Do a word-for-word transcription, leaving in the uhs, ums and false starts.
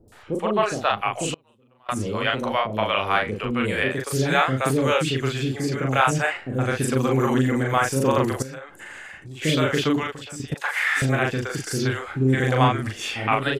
Fotbalista a osobnost domácího Jankova Pavel Hájek doplňuje. Je to středa, nás to bude lepší, protože všichni musíme do práce a takže se potom budou hodit minimálně se toho autobusem. Když už to nevyšlo kvůli počasí, tak jsme rádi, že to je v středu, kdy my to máme blíž. A v